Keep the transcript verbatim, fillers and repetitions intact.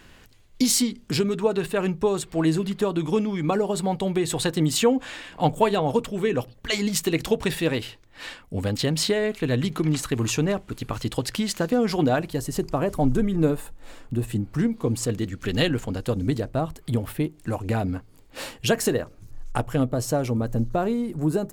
Ici, je me dois de faire une pause pour les auditeurs de Grenouille malheureusement tombés sur cette émission en croyant retrouver leur playlist électro préférée. Au vingtième siècle, la Ligue communiste révolutionnaire, petit parti trotskiste, avait un journal qui a cessé de paraître en deux mille neuf. De fines plumes, comme celle d'Edu Plenel, le fondateur de Mediapart, y ont fait leur gamme. J'accélère. Après un passage au Matin de Paris, vous, int-